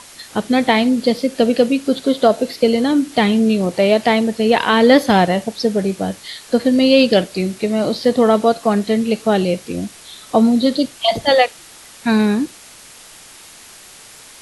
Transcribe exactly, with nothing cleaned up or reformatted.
अपना टाइम, जैसे कभी कभी कुछ कुछ टॉपिक्स के लिए ना टाइम नहीं होता है या टाइम मतलब या आलस आ रहा है सबसे बड़ी बात, तो फिर मैं यही करती हूँ कि मैं उससे थोड़ा बहुत कंटेंट लिखवा लेती हूँ। और मुझे तो ऐसा लग हाँ